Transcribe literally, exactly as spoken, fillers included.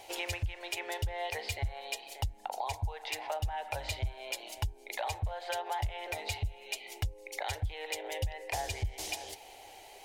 Gimme, gimme, gimme medicine. I won't put you for my machine. You don't bust up my energy. You don't kill me mentally.